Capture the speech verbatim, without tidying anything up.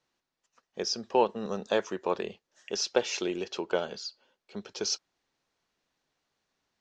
It's important that everybody, especially little guys, can participate.